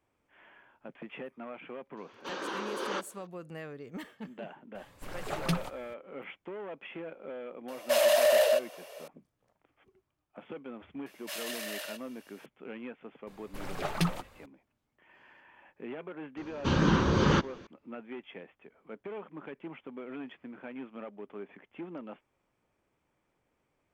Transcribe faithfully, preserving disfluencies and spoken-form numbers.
отвечать на ваши вопросы. Так что есть у вас свободное время. Да, да. Спасибо. Что вообще можно ожидать от правительства? Особенно в смысле управления экономикой в стране со свободной рыночной системой. Я бы разделил этот вопрос на две части. Во-первых, мы хотим, чтобы рыночный механизм работал эффективно на